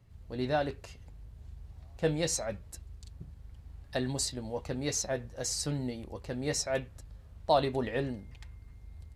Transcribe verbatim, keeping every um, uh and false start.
ولذلك كم يسعد المسلم وكم يسعد السني وكم يسعد طالب العلم